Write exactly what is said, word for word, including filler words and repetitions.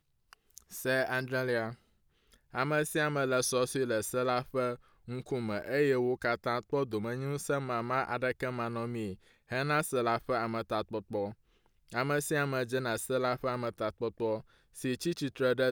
Se adrelia. Ame sia ame le sɔsɔe le se la ƒe ŋkume, eye wo katã kpɔ domenyusẽ mama aɖeke manɔmii hena se la ƒe ametakpɔkpɔ. Ame sia ame dzena se la ƒe ametakpɔkpɔ si tsi tsitre ɖe